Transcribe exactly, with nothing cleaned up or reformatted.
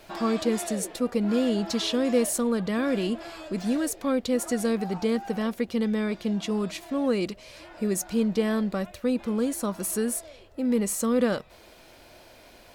Protesters took a knee to show their solidarity with U S protesters over the death of African-American George Floyd, who was pinned down by three police officers in Minnesota.